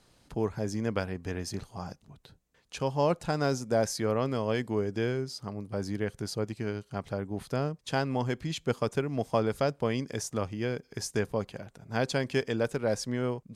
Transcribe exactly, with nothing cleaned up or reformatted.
پرهزینه برای برزیل خواهد بود. چهار تن از دستیاران آقای گوئدز، همون وزیر اقتصادی که قبلتر گفتم، چند ماه پیش به خاطر مخالفت با این اصلاحیه استعفا کردن. هرچند که علت رسمی و